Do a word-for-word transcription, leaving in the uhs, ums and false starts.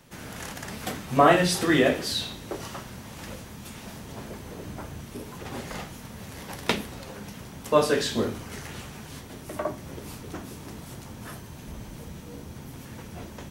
minus three x plus x squared.